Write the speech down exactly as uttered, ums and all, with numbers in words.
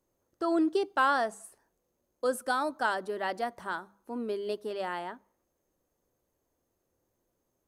तो उनके पास उस गांव का जो राजा था वो मिलने के लिए आया।